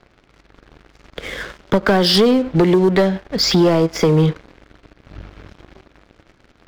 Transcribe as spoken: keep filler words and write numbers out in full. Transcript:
Покажи блюдо с яйцами.